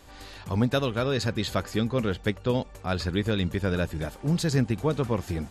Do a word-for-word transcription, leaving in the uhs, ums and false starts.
Ha aumentado el grado de satisfacción con respecto al servicio de limpieza de la ciudad, un sesenta y cuatro por ciento.